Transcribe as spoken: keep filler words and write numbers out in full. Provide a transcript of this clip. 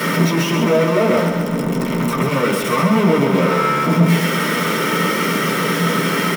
Did you see that letter? More strongly with a letter.